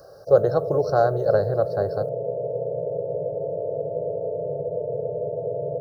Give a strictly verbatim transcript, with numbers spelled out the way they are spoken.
สวัสดีครับคุณลูกค้ามีอะไรให้รับใช้ครับ